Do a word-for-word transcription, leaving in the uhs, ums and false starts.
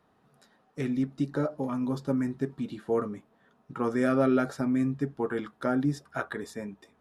Elíptica o angostamente piriforme, rodeada laxamente por el cáliz acrescente.